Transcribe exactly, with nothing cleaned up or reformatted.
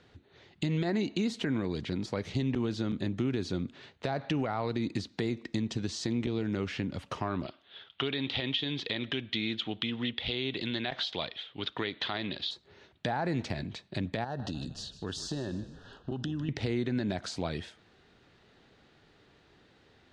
In many Eastern religions, like Hinduism and Buddhism, that duality is baked into the singular notion of karma. Good intentions and good deeds will be repaid in the next life with great kindness. Bad intent and bad deeds, or sin, will be repaid in the next life